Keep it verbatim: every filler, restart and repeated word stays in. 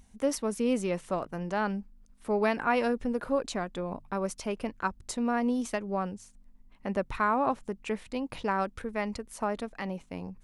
This was easier thought than done, for when I opened the courtyard door, I was taken up to my knees at once, and the power of the drifting cloud prevented sight of anything.